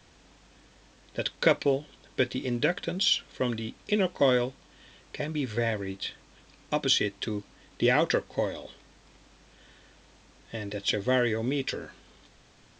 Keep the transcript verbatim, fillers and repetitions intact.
that couple, but the inductance from the inner coil can be varied opposite to the outer coil, and that's a variometer.